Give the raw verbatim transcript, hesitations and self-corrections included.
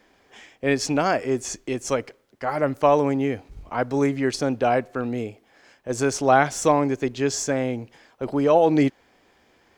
And it's not. It's it's like, God, I'm following you. I believe your son died for me. As this last song that they just sang, like we all need